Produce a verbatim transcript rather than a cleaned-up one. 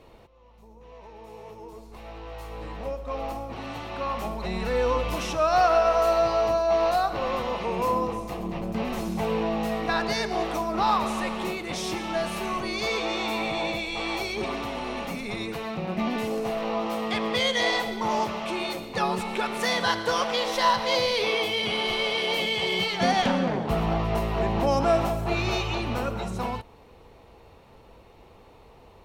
On dirait autre chose. Y'a des mots qu'on lance et qui déchirent le sourire. Et puis des mots qui dansent comme ces bateaux qui chavirent. Les mots me filent, me glissent.